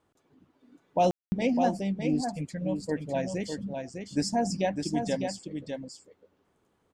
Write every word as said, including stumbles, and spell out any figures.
While they may While have, they may used have internal used fertilization, fertilization, this has yet, this to, be has yet to be demonstrated.